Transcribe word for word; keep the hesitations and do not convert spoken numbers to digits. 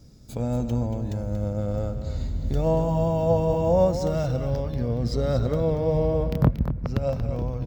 فدایت یا زهرا یا زهرا زهرا